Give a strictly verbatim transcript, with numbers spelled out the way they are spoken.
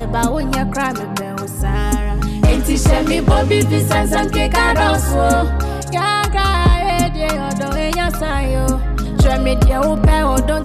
Ba wonya cry me be usara. Enti she me Bobby Vincent and ke karoso. Ya ga e de odo e nya sayo. She me de wo pe odo